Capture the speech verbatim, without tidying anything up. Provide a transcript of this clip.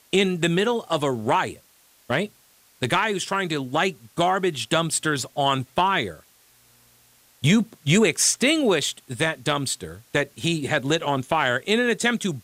in the middle of a riot, right? The guy who's trying to light garbage dumpsters on fire. You you extinguished that dumpster that he had lit on fire in an attempt to